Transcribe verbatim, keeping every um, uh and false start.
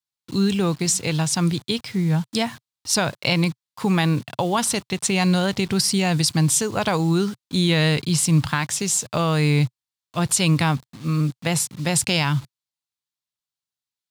udelukkes, eller som vi ikke hører. Ja. Så Anne, kunne man oversætte det til, at noget af det, du siger, at hvis man sidder derude i, øh, i sin praksis og, øh, og tænker, hvad, hvad skal jeg